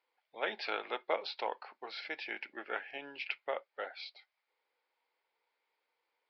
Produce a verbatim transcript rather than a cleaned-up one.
Later the buttstock was fitted with a hinged buttrest.